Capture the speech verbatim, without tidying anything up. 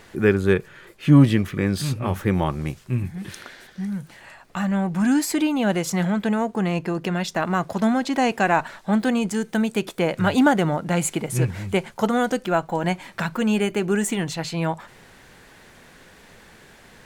There is a huge influence of him on me、うんうん、あのブルース・リーにはですね本当に多くの影響を受けました。まあ、子供時代から本当にずっと見てきて、まあ、今でも大好きです、うんうん、で子供の時はこうね額に入れてブルース・リーの写真を